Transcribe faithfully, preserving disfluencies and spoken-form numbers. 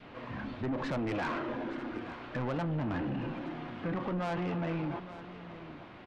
Binuksan nila. Eh walang naman. Pero kunwari may